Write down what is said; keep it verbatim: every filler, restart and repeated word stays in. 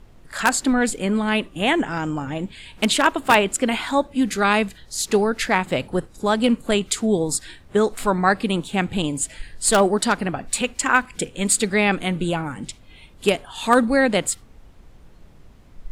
customers inline and online. And Shopify, it's going to help you drive store traffic with plug-and-play tools built for marketing campaigns. So we're talking about TikTok to Instagram and beyond. Get hardware that's